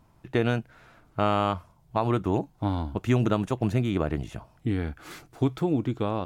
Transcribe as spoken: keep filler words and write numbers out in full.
때는 아, 아무래도 어. 비용 부담은 조금 생기기 마련이죠. 예, 보통 우리가